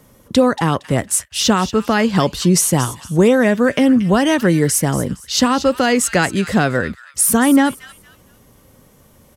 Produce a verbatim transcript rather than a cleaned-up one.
Outdoor Outfits. Shopify helps you sell. Wherever and whatever you're selling, Shopify's got you covered. Sign up